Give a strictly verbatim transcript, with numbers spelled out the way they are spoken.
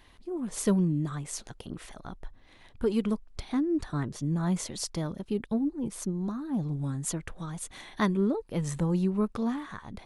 You are so nice-looking, Philip, but you'd look ten times nicer still if you'd only smile once or twice and look as though you were glad.